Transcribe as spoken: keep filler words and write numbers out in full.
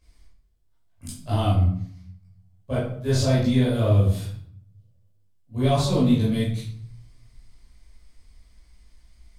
Um, but this idea of, we also need to make